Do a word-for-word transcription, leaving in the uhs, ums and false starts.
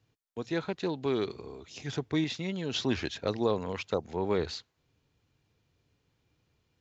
Вот я хотел бы каких-то пояснений услышать от главного штаба ВВС.